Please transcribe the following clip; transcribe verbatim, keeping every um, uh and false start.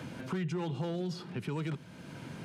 pre-drilled holes. If you look at the